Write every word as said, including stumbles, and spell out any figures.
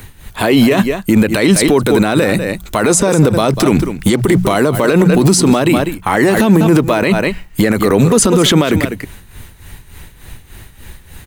ஐயா, இந்த டைல்ஸ் போட்டதுனால பழசார் இந்த பாத்ரூம் எப்படி பழ பழன்னு புதுசு மாதிரி அழகா மின்னுது பாரு. எனக்கு ரொம்ப சந்தோஷமா இருக்கு.